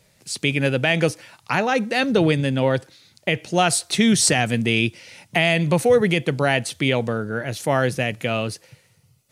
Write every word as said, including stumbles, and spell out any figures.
Speaking of the Bengals, I like them to win the North at plus two seventy. And before we get to Brad Spielberger, as far as that goes,